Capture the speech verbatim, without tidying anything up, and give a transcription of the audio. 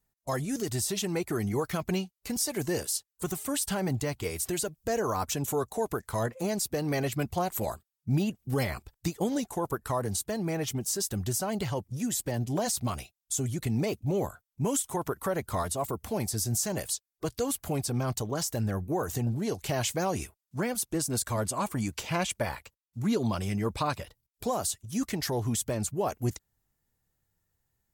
Are you the decision maker in your company? Consider this. For the first time in decades, there's a better option for a corporate card and spend management platform. Meet Ramp, the only corporate card and spend management system designed to help you spend less money so you can make more. Most corporate credit cards offer points as incentives, but those points amount to less than their worth in real cash value. Ramp's business cards offer you cash back, real money in your pocket. Plus, you control who spends what with